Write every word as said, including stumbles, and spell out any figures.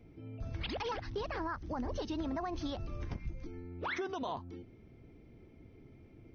哎呀，别打了，我能解决你们的问题。真的吗？